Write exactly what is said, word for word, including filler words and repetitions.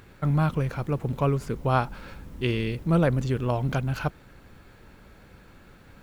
มากเลยครับแล้วผมก็รู้สึกว่าเอเมื่อไหร่มันจะหยุดร้องกันนะครับ